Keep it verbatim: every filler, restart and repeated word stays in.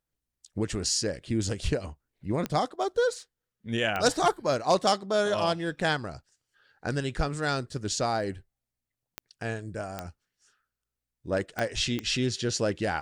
which was sick. He was like, yo, you want to talk about this? Yeah. Let's talk about it. I'll talk about it oh. on your camera. And then he comes around to the side and uh, like I, she she is just like, yeah,